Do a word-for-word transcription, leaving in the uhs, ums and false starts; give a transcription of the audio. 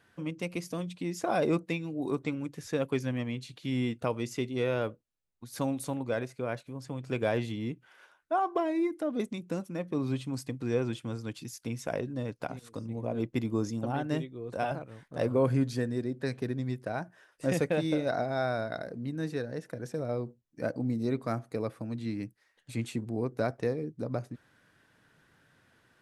Também tem a questão de que, sei lá, eu tenho, eu tenho muita essa coisa na minha mente que talvez seria. São, são lugares que eu acho que vão ser muito legais de ir. A Bahia, talvez nem tanto, né? Pelos últimos tempos, aí, as últimas notícias que têm saído, né? Tá Sim, ficando um sim, lugar tá, meio perigosinho tá lá, meio né? perigoso pra Tá, caramba. tá igual o Aham. Rio de Janeiro aí, tá querendo imitar. Mas só que a Minas Gerais, cara, sei lá, o, a- o mineiro com aquela fama de gente boa, dá até, dá bastante.